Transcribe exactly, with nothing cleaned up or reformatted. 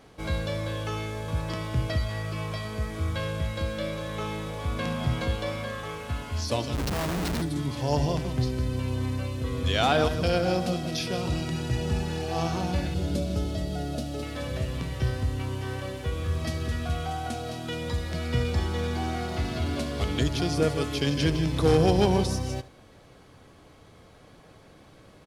Sometimes too hard, the eye of heaven shines. On nature's ever-changing course,